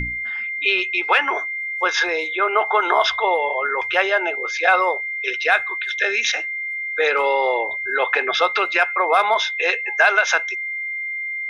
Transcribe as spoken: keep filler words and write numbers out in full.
Y, y bueno, pues eh, yo no conozco lo que haya negociado el Yaco que usted dice, pero lo que nosotros ya probamos eh, da la satisfacción